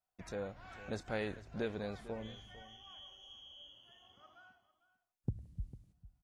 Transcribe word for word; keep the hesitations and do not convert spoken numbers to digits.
to just pay dividends for me.